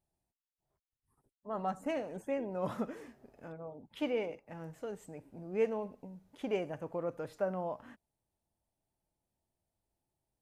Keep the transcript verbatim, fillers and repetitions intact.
まあまあ、線、線の、あの、綺麗、あ、そうですね。上の綺麗なところと下の